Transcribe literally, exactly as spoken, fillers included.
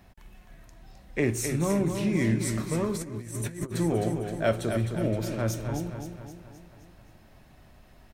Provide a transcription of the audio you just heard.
It's, it's no, no use closing the stable door after the horse has passed.